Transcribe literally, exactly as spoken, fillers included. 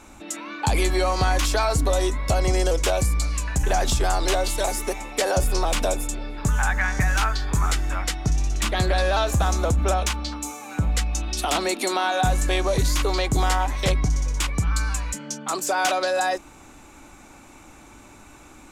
I give you all my trust, but you don't need no dust. Without you, I'm lost, so I still get lost in my thoughts. I can't get lost in my thoughts. Can't get lost, I'm the plug. Tryna make you my last day, but you still make my head. I'm tired of it like